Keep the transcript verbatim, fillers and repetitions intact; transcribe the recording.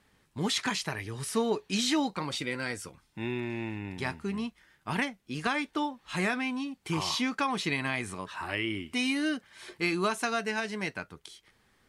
もしかしたら予想以上かもしれないぞ。うーん、逆にあれ意外と早めに撤収かもしれないぞっていう、えー、噂が出始めた時、